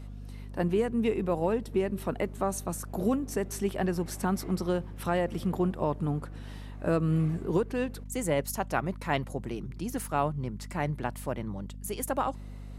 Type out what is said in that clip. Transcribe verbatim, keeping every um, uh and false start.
dann werden wir überrollt werden von etwas, was grundsätzlich an der Substanz unserer freiheitlichen Grundordnung ähm, rüttelt. Sie selbst hat damit kein Problem. Diese Frau nimmt kein Blatt vor den Mund. Sie ist aber auch